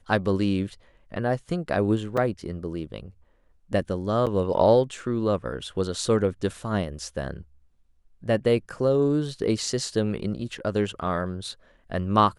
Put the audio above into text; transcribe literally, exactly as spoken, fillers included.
I believed, and I think I was right in believing, that the love of all true lovers was a sort of defiance then, that they closed a system in each other's arms and mocked